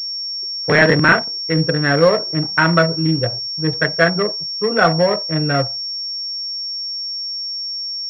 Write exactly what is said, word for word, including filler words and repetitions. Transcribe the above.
Fue además entrenador en ambas ligas, destacando su labor en los